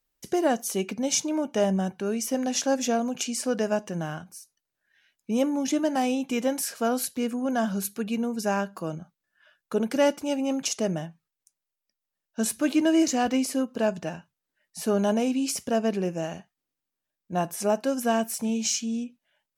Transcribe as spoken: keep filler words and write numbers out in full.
Inspiraci k dnešnímu tématu jsem našla v žalmu číslo devatenáct. V něm můžeme najít jeden z chvalozpěvů na Hospodinův zákon. Konkrétně v něm čteme: Hospodinovy řády jsou pravda, jsou nanejvýš spravedlivé, nad zlato vzácnější,